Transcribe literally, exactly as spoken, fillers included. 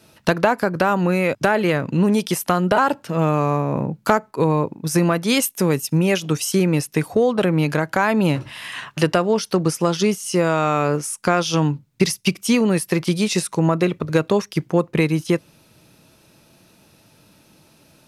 Тогда, когда мы дали ну, некий стандарт, как взаимодействовать между всеми стейкхолдерами, игроками для того, чтобы сложить, скажем, перспективную стратегическую модель подготовки под приоритет.